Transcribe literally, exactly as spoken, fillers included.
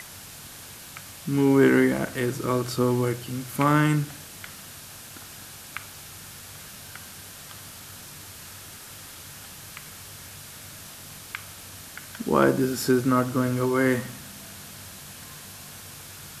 Move area is also working fine. Why this is not going away?